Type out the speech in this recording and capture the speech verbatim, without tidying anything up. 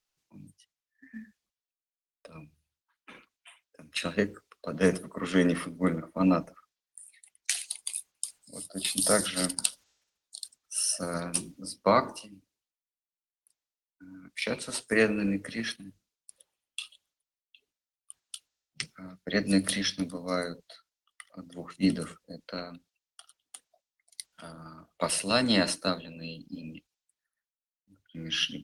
Помните? Там, там человек попадает в окружение футбольных фанатов. Вот точно так же с, с бхакти, общаться с преданными Кришны. Преданные Кришны бывают двух видов. Это послания, оставленные ими. Например, Шри